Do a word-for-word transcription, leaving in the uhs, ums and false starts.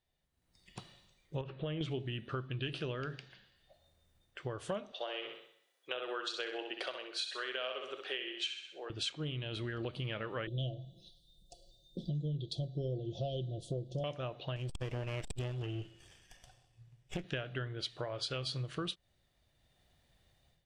Both planes will be perpendicular to our front plane. In other words, they will be coming straight out of the page or the screen as we are looking at it right now. I'm going to temporarily hide my fork dropout plane so I don't accidentally hit that during this process. In the first